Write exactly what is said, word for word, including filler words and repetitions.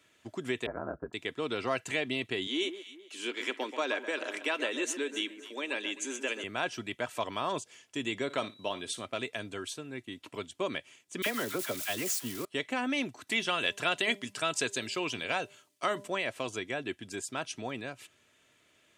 beaucoup de vétérans dans cette équipe-là, de joueurs très bien payés, qui ne répondent pas à l'appel. Regarde la liste là, des points dans les dix derniers matchs ou des performances. Tu sais, des gars comme, bon, on a souvent parlé Anderson, là, qui ne produit pas, mais même un gars comme Alex Newhook, qui a quand même coûté genre le trente et un puis le trente-septième show au général, un point à force égale depuis dix matchs, moins neuf.